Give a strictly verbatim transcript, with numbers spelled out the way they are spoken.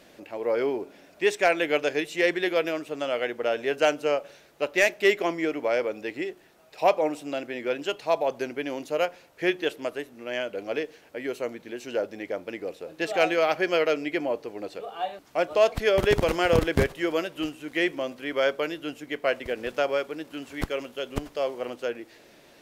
ठाउँ रह्यो। त्यस कारणले गर्दाखेरि सिआइबीले गर्ने अनुसन्धान अगाडि बढाएर लिएर जान्छ र त्यहाँ केही कमीहरू भयो भनेदेखि थप अनुसन्धान पनि गरिन्छ, थप अध्ययन पनि हुन्छ र फेरि त्यसमा चाहिँ नयाँ ढङ्गले यो समितिले सुझाव दिने काम पनि गर्छ। त्यसकारणले यो आफैमा एउटा निकै महत्त्वपूर्ण छ। अनि तथ्यहरूले प्रमाणहरूले भेटियो भने जुनसुकै मन्त्री भए पनि, जुनसुकै पार्टीका नेता भए पनि, जुनसुकै कर्मचारी जुन तहको कर्मचारी